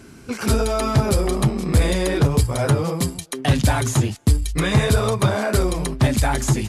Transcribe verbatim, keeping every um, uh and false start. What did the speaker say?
El club me lo paró. El taxi me lo paró. El taxi